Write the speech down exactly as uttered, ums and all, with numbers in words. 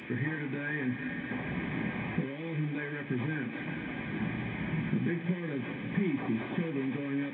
We're here today, and for all whom they represent. A big part of peace is children growing up